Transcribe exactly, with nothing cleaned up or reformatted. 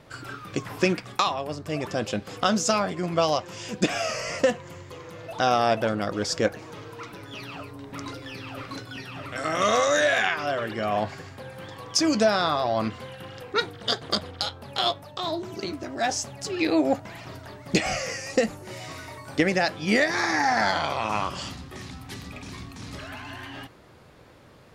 I think... Oh, I wasn't paying attention. I'm sorry, Goombella. uh, I better not risk it. Oh, yeah! There we go. Two down. I'll, I'll leave the rest to you. Give me that. Yeah!